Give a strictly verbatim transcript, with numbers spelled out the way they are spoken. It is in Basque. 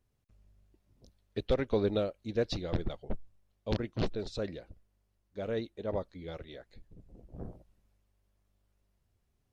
Etorriko dena idatzi gabe dago, aurreikusten zaila, garai erabakigarriak.